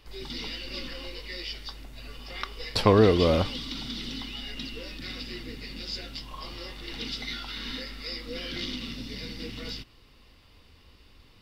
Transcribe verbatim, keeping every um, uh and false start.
头有个。